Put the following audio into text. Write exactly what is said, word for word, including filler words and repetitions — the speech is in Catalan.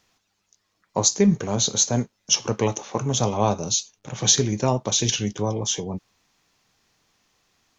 Els temples estan sobre plataformes elevades per facilitar el passeig ritual al seu entorn.